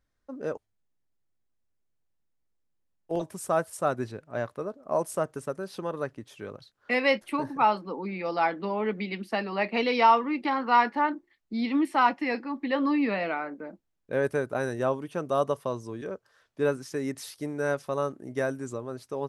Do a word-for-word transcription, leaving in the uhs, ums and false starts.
E, altı saat sadece ayaktalar. altı saatte zaten şımararak geçiriyorlar. Evet, çok fazla uyuyorlar doğru, bilimsel olarak. Hele yavruyken zaten yirmi saate yakın falan uyuyor herhalde. Evet evet aynen, yavruyken daha da fazla uyuyor. Biraz işte yetişkinliğe falan geldiği zaman işte on